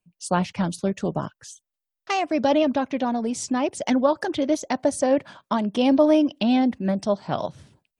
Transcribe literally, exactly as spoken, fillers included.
slash counselor toolbox. Hi, everybody. I'm Doctor Dawn-Elise Snipes, and welcome to this episode on gambling and mental health.